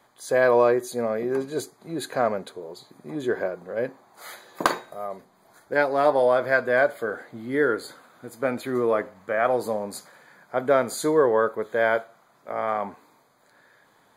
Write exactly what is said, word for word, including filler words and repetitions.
satellites, you know, you just use common tools. Use your head, right? Um, that level, I've had that for years. It's been through like battle zones. I've done sewer work with that. Um,